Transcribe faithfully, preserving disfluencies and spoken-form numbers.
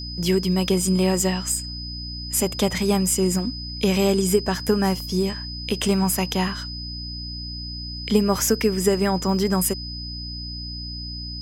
duo du magazine Les Others. Cette quatrième saison est réalisée par Thomas Fir et Clément Saccard. Les morceaux que vous avez entendus dans cette